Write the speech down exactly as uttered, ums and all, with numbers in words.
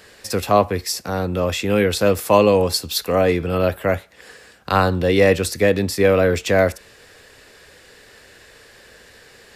their topics, and uh, you know yourself, follow, subscribe and all that crack. And uh, yeah, just to get into the Owl Irish chart.